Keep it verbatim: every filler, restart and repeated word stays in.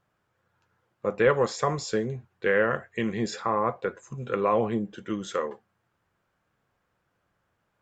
But there was something there in his heart that wouldn't allow him to do so.